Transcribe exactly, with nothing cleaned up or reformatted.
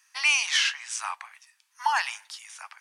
Лейшие заповеди, маленькие заповеди.